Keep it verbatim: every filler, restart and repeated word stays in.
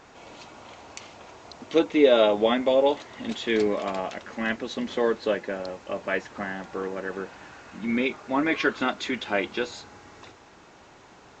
put the uh, wine bottle into uh, a clamp of some sorts, like a, a vice clamp or whatever. You may want to make sure it's not too tight, just